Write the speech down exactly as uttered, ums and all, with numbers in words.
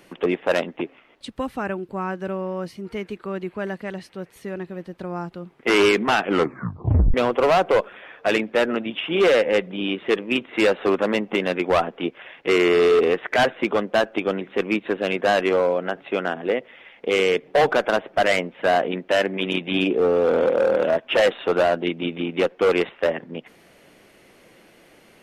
molto differenti. Ci può fare un quadro sintetico di quella che è la situazione che avete trovato? Eh, ma lo abbiamo trovato all'interno di C I E e di servizi assolutamente inadeguati, eh, scarsi contatti con il Servizio Sanitario Nazionale, eh, poca trasparenza in termini di eh, accesso da, di, di, di attori esterni.